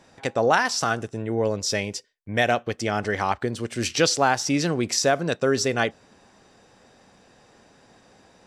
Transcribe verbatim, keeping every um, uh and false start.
at the last time that the New Orleans Saints met up with DeAndre Hopkins, which was just last season, week seven, the Thursday night